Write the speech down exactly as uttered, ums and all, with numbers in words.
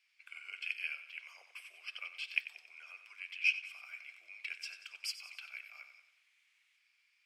gehörte er dem Hauptvorstand der Kommunalpolitischen Vereinigung der Zentrumspartei an.